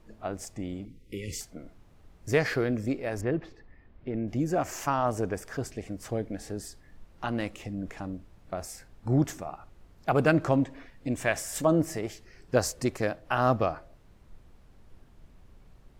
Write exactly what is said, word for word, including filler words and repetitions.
als die ersten. Sehr schön, wie er selbst in dieser Phase des christlichen Zeugnisses anerkennen kann, was gut war. Aber dann kommt in Vers zwanzig das dicke Aber.